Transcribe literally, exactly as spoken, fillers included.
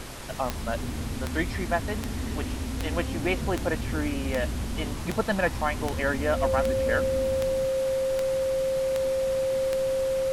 um, uh, the three tree method, which in which you basically put a tree uh, in, you put them in a triangle area around the chair.